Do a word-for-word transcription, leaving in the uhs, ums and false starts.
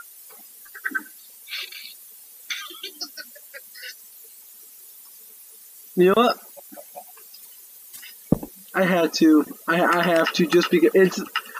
You know what? I had to. I I have to just because it's.